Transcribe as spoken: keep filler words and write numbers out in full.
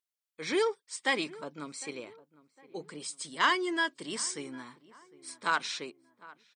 Жил старик в одном селе. У крестьянина три сына. Старший